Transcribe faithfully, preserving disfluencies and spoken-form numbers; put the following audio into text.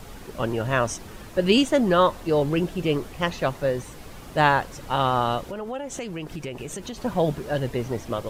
on your house. But these are not your rinky-dink cash offers that are, when, when I say rinky-dink, it's just a whole other business model.